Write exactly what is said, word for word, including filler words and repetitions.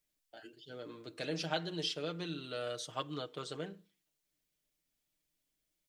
انت شباب ما بتكلمش حد من الشباب ال- صحابنا بتوع زمان؟